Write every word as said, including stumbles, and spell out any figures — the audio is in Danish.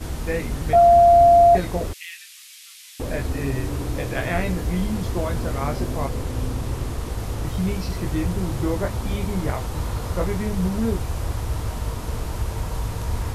dag, men det går, at, øh, at der er en rimelig stor interesse for det kinesiske vindue lukker ikke i aften. Så vil vi have mulighed